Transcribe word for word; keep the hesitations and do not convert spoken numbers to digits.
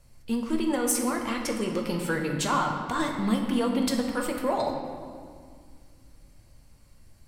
including those who aren't actively looking for a new job but might be open to the perfect role.